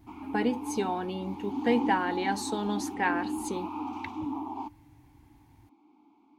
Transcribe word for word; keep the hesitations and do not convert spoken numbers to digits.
Apparizioni in tutta Italia sono scarsi.